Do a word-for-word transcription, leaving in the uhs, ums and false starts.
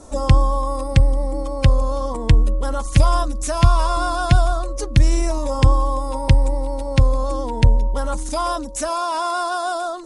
When I find the time to be alone, when I find the time